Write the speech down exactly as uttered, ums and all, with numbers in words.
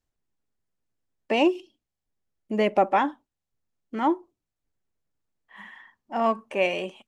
P de papá, ¿no? Ok.